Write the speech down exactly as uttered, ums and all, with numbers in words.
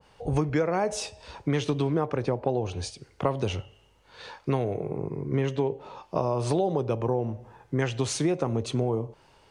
выбирать между двумя противоположностями, правда же? Ну, между э, злом и добром, между светом и тьмою.